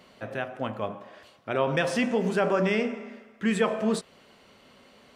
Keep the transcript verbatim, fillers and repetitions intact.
terre point com. Alors, merci pour vous abonner. Plusieurs pouces.